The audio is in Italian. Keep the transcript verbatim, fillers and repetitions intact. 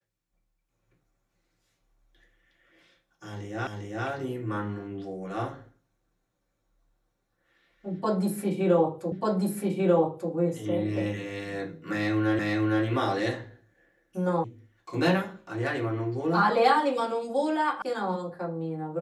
Ha le ha le ali ma non vola. Un po' difficilotto, un po' difficilotto questo. E... Ma è un, è un animale? No. Com'era? Ha le ali ma non vola? Ha le ali ma non vola, che no, non cammina.